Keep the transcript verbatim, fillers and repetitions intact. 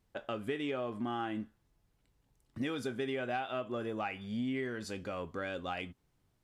a video of mine. It was a video that I uploaded like years ago, bro. Like